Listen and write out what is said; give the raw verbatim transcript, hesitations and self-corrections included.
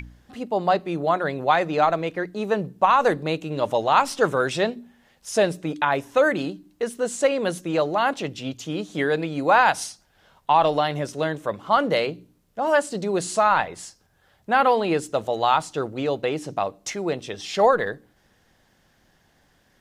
People might be wondering why the automaker even bothered making a Veloster version, since the i thirty is the same as the Elantra G T here in the U S. Autoline has learned from Hyundai, it all has to do with size. Not only is the Veloster wheelbase about two inches shorter,